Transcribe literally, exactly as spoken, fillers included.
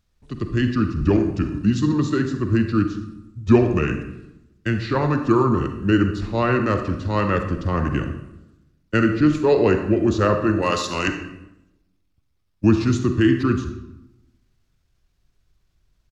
that the Patriots don't do. These are the mistakes that the Patriots don't make. And Sean McDermott made them time after time after time again. And it just felt like what was happening last night was just the Patriots